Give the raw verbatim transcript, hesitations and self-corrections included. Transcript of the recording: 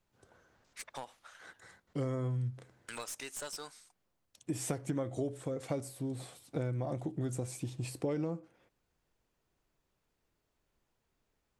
Oh, Ähm, um was geht's da so? Ich sag dir mal grob, fa- falls du es äh, mal angucken willst, dass ich dich nicht spoilere.